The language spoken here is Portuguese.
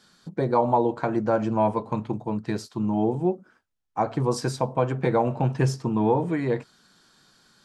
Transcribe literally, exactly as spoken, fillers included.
pegar uma localidade nova quanto um contexto novo. Aqui você só pode pegar um contexto novo e aqui